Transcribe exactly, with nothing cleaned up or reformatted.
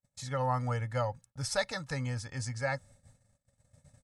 she's got a long way to go. The second thing is is exact